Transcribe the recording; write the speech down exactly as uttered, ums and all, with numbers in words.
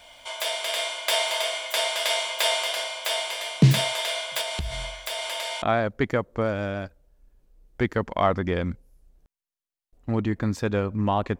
I pick up uh, pick up art again. What do you consider market